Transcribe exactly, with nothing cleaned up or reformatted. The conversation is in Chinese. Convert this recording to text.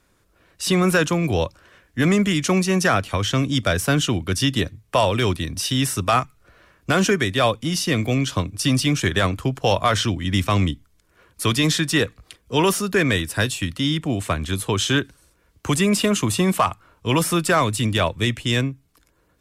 新闻在中国，人民币中间价调升一百三十五个基点，报 六点七一四八。南水北调一线工程进京水量突破二十五亿立方米。走进世界，俄罗斯对美采取第一步反制措施，普京签署新法，俄罗斯将要禁掉 V P N。